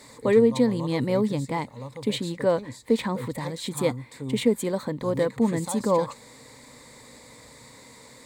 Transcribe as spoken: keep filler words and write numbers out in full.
我认为这里面没有掩盖，这是一个非常复杂的事件，这涉及了很多的部门机构。